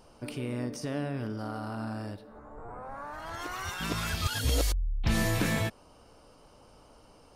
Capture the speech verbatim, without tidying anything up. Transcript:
Kids are a lot.